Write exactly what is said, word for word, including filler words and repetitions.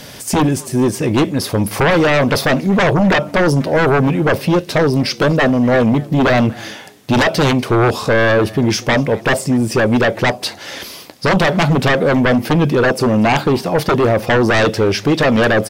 Das Ziel ist dieses Ergebnis vom Vorjahr und das waren über hunderttausend Euro mit über viertausend Spendern und neuen Mitgliedern. Die Latte hängt hoch. Ich bin gespannt, ob das dieses Jahr wieder klappt. Sonntagnachmittag irgendwann findet ihr dazu eine Nachricht auf der D H V-Seite. Später mehr dazu.